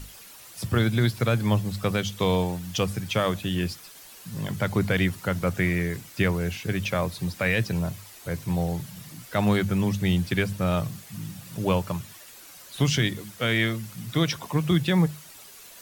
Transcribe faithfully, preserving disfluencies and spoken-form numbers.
Справедливости ради можно сказать, что в Just Reach Out есть такой тариф, когда ты делаешь Reach Out самостоятельно, поэтому кому это нужно и интересно, welcome. Слушай, ты очень крутую тему